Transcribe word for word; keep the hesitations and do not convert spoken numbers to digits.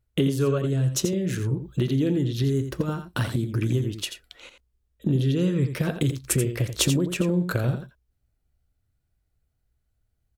Eizooba rya kyenju ririyo nirireetwa ahaiguru y'ebicu. Nirireebeka ekicweka kimwe kyonka